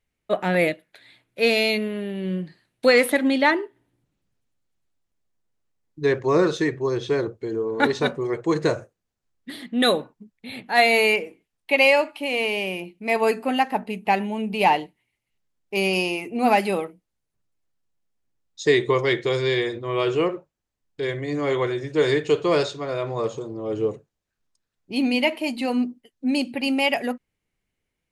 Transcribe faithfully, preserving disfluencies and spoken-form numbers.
A ver, en- ¿puede ser Milán? De poder, sí, puede ser, pero esa es tu respuesta. No. Eh, creo que me voy con la capital mundial, eh, Nueva York. Sí, correcto, es de Nueva York, de mil novecientos cuarenta y tres. De hecho, toda la semana de la moda son en Nueva York. Y mira que yo, mi primer, lo